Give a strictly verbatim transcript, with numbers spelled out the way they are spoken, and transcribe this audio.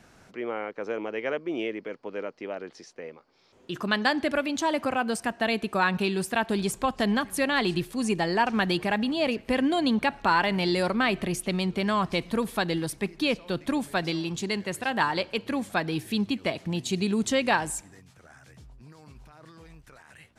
Prima caserma dei Carabinieri per poter attivare il sistema. Il comandante provinciale Corrado Scattaretico ha anche illustrato gli spot nazionali diffusi dall'Arma dei Carabinieri per non incappare nelle ormai tristemente note truffa dello specchietto, truffa dell'incidente stradale e truffa dei finti tecnici di luce e gas.